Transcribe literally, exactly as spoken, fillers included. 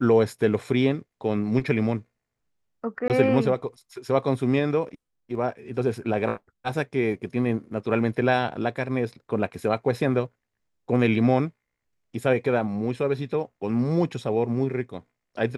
lo, este, lo fríen con mucho limón. Ok. Entonces el limón se va, co- se se va consumiendo y va, entonces la grasa que, que tiene naturalmente la, la carne es con la que se va cueciendo con el limón y sabe, queda muy suavecito, con mucho sabor, muy rico. Ahí te